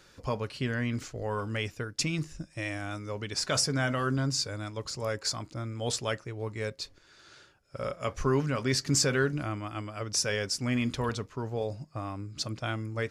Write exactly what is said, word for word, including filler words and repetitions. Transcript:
public hearing for May thirteenth, and they'll be discussing that ordinance, and it looks like something most likely will get uh, approved, or at least considered. Um, I'm, I would say it's leaning towards approval um, sometime late